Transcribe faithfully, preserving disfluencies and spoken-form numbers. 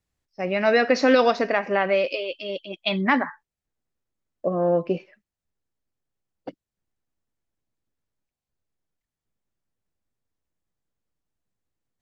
O sea, yo no veo que eso luego se traslade eh, eh, eh, en nada. O quizá.